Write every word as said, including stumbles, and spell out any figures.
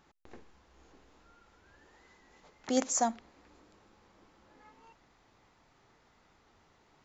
пицца